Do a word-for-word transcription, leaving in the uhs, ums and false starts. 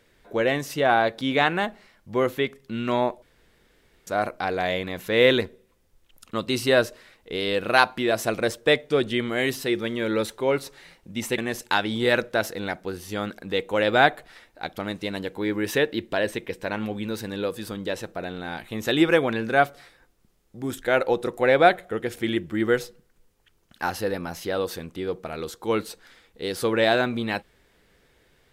Coherencia aquí gana. Burfict no pasar a la N F L. Noticias eh, rápidas al respecto. Jim Irsay, dueño de los Colts, dice que abiertas en la posición de quarterback. Actualmente tienen a Jacoby Brissett y parece que estarán moviéndose en el offseason, ya sea para en la agencia libre o en el draft, buscar otro quarterback. Creo que Philip Rivers hace demasiado sentido para los Colts. Eh, sobre Adam Vinatieri,